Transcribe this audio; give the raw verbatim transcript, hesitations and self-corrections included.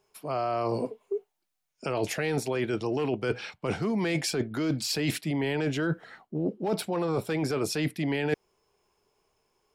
uh, and I'll translate it a little bit, but who makes a good safety manager? What's one of the things that a safety manager